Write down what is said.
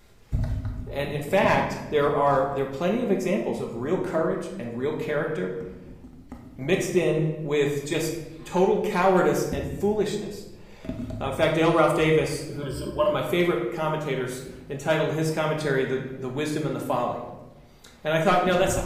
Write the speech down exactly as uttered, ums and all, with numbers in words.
And in fact, there are, there are plenty of examples of real courage and real character mixed in with just total cowardice and foolishness. Uh, in fact, Dale Ralph Davis, who's one of my favorite commentators, entitled his commentary, The, the Wisdom and the Folly. And I thought, you know, that's